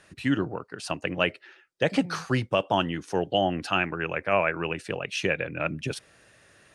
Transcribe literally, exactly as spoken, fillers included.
computer work or something, like that could mm-hmm. creep up on you for a long time where you're like, oh, I really feel like shit. And I'm just